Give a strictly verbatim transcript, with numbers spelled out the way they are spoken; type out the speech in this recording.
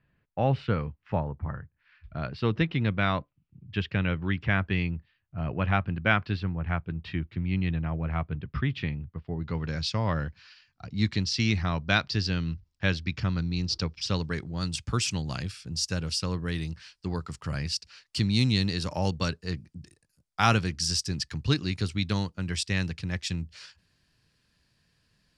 also fall apart. Uh, so thinking about just kind of recapping uh, what happened to baptism, what happened to communion, and now what happened to preaching before we go over to S R, uh, you can see how baptism has become a means to celebrate one's personal life instead of celebrating the work of Christ. Communion is all but out of existence completely because we don't understand the connection